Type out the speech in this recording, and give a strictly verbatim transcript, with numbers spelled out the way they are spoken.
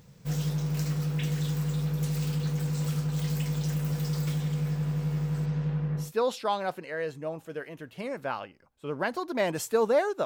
Still strong enough in areas known for their entertainment value. So the rental demand is still there, though.